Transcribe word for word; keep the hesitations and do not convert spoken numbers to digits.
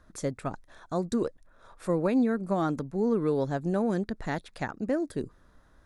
said Trot. "I'll do it, for when you're gone the Boolooroo will have no one to patch Cap'n Bill to."